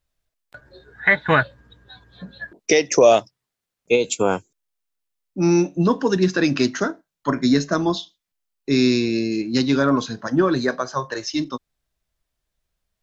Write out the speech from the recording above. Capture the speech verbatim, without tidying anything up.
Quechua. Quechua. Quechua. No podría estar en quechua, porque ya estamos, eh, ya llegaron los españoles, ya ha pasado trescientos